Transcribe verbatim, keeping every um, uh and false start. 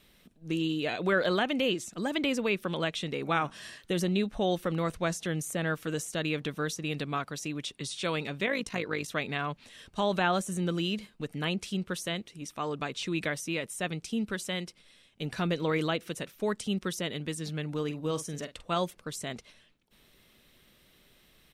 The uh, we're eleven days, eleven days away from Election Day. Wow. There's a new poll from Northwestern Center for the Study of Diversity and Democracy, which is showing a very tight race right now. Paul Vallas is in the lead with nineteen percent. He's followed by Chuy Garcia at seventeen percent. Incumbent Lori Lightfoot's at fourteen percent, and businessman Willie Wilson's at twelve percent.